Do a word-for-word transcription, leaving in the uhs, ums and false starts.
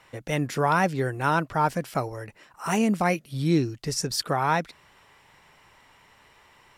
and drive your nonprofit forward, I invite you to subscribe